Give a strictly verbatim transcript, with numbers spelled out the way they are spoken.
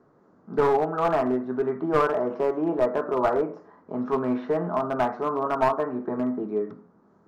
The Home Loan Eligibility or H L E letter provides information on the maximum loan amount and repayment period.